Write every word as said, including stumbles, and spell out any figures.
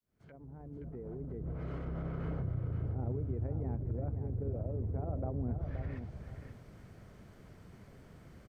một trăm hai mươi triệu quý vị. À, quý vị thấy nhà cửa dân cư ở khá là đông nè.